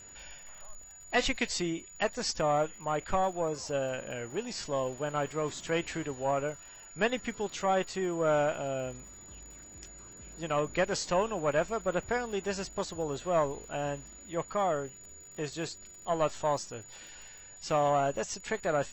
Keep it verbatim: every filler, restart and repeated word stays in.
As you could see, at the start, my car was uh, uh, really slow when I drove straight through the water. Many people try to, uh, um, you know, get a stone or whatever, but apparently this is possible as well, and your car is just a lot faster. So uh, that's the trick that I